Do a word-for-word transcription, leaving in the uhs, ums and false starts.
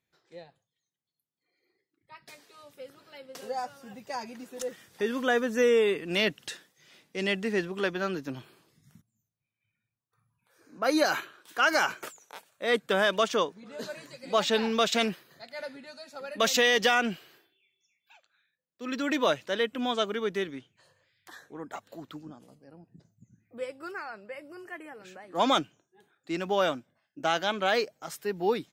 Facebook লাইভে যে net এই নেট দিয়ে ফেসবুক লাইভে যান দিত না ভাইয়া কাকা এই তো হ্যাঁ বসো বসেন বসেন বসে যান তুলি তুলি বয় তাহলে একটু মজা করি বইতে পারবি ওর ডাব কৌতুক না লাগবে এরকম বেগুন আলান বেগুন কাটি আলান ভাই রহমান তিন বয়ন দাগান রাই আস্তে বই